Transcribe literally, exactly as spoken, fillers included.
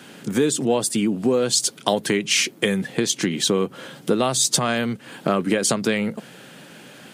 This was the worst outage in history. So the last time uh, we had something